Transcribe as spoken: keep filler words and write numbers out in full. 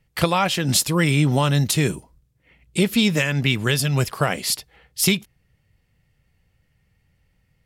Colossians three, one and two. If ye then be risen with Christ, seek